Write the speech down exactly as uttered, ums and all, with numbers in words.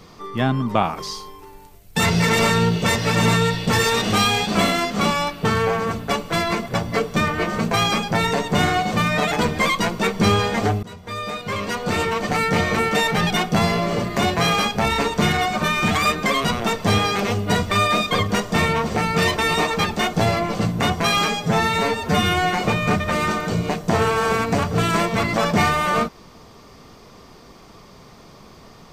Jan Baas.